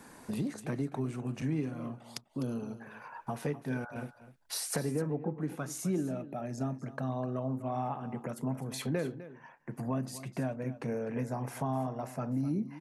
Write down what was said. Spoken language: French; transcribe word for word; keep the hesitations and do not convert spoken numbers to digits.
vie, c'est-à-dire qu'aujourd'hui, euh, euh, en fait, euh, ça devient beaucoup plus facile, euh, par exemple, quand l'on va en déplacement professionnel, de pouvoir discuter avec euh, les enfants, la famille.